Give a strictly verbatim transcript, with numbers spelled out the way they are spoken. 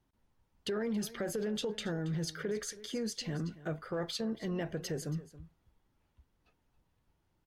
During his presidential term, his critics accused him of corruption and nepotism.